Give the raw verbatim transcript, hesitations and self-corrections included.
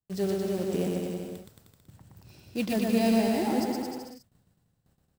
जरूरत होती है। ये ढक गया है,